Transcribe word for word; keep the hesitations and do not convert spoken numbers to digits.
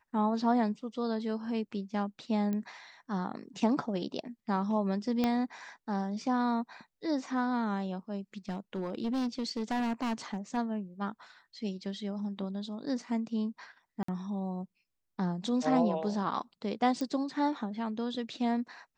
然后朝鲜族做的就会比较偏，啊、甜口一点。然后我们这边，嗯、像日餐啊也会比较多，因为就是加拿大产三文鱼嘛，所以就是有很多那种日餐厅，然后，嗯、中餐也不哦，少，对，但是中餐好像都是偏